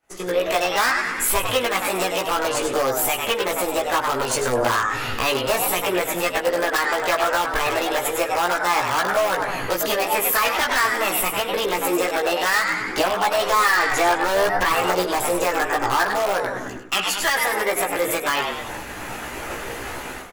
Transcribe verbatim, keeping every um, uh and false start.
Stimulate करेगा second messenger के formation को, सेकंड मैसेंजर का फॉर्मेशन होगा। एंड यस सेकंड मैसेंजर, तभी तो मैं बार बार क्या बोल रहा हूँ, प्राइमरी मैसेंजर कौन होता है, हार्मोन, उसकी वजह से साइटोप्लाज्म में सेकेंडरी मैसेंजर बनेगा। क्यों बनेगा, जब प्राइमरी मैसेंजर मतलब हार्मोन एक्स्ट्रा सेलुलर रिसेप्टर से बाइंड